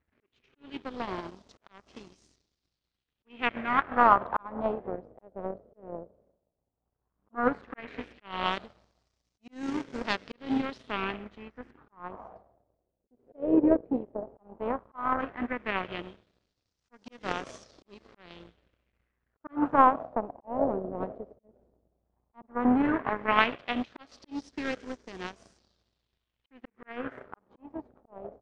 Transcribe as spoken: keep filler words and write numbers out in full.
which truly belong to our peace. We have not loved our neighbors as ourselves. Most gracious God, you who have given your Son, Jesus Christ, to save your people from their folly and rebellion, forgive us, we pray. Cleanse us from all unrighteousness, and renew a right and trusting spirit within us. Through the grace of Jesus Christ,